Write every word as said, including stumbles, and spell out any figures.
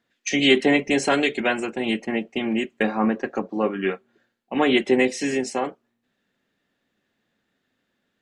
Çünkü yetenekli insan diyor ki ben zaten yetenekliyim deyip vehamete kapılabiliyor. Ama yeteneksiz insan